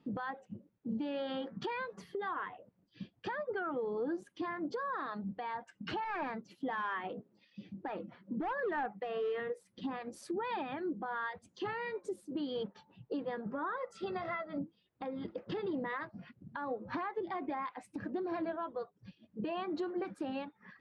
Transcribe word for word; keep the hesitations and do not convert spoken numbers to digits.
but they can't fly. Kangaroos can jump but can't fly. طيب polar bears can swim but can't speak. إذا but هنا هذه الكلمة أو هذه الأداة استخدمها لربط بين جملتين